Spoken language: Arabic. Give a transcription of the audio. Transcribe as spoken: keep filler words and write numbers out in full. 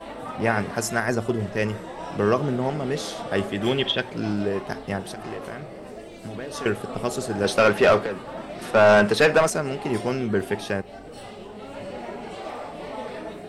يعني حاسس ان انا عايز اخدهم تاني، بالرغم ان هم مش هيفيدوني بشكل تع- يعني بشكل فاهم مباشر في التخصص اللي هشتغل فيه او كده. فانت شايف ده مثلا ممكن يكون بيرفكشن؟